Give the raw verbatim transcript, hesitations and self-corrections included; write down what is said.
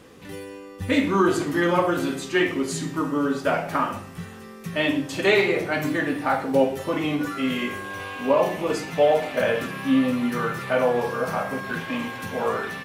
Hey brewers and beer lovers, it's Jake with super brewers dot com. And today I'm here to talk about putting a weldless bulkhead in your kettle or hot liquor tank or